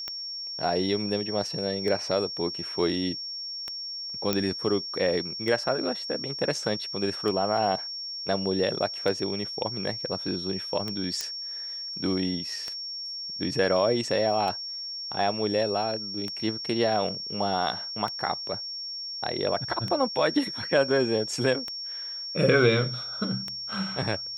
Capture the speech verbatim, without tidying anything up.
Aí eu me lembro de uma cena engraçada, pô, que foi quando eles foram. É, engraçado, eu acho até bem interessante, quando eles foram lá na, na mulher lá que fazia o uniforme, né? Que ela fez os uniformes dos, dos, dos heróis. Aí ela. Aí a mulher lá do Incrível queria um- uma, uma capa. Aí ela, capa não pode, por causa do exemplo, você lembra? É, eu lembro.